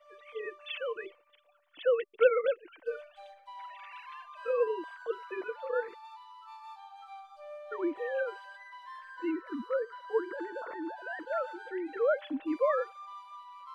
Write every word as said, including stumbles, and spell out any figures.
is Shelly. Shelly's better at this. So, let's do the party. Here we have the Complex forty ninety-nine nine thousand three Direction T-Bar.